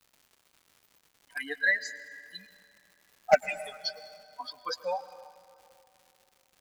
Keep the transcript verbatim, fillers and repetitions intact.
Calle tres y al dieciocho. Por supuesto,